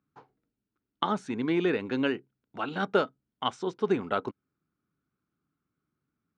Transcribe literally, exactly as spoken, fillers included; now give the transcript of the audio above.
ആ സിനിമയിലെ രംഗങ്ങൾ വല്ലാത്ത അസ്വസ്ഥതയുണ്ടാക്കുന്നു.